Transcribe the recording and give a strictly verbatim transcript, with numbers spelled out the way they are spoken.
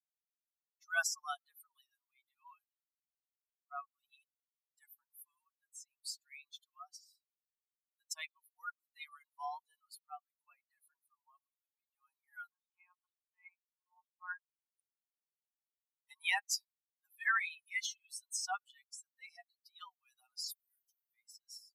dress a lot differently than we do, and probably eat different food that seems strange to us. The type of work that they were involved in was probably quite different from what we would be doing here on the campus today, for the most part. And yet, the very issues and subjects that they had to deal with on a spiritual basis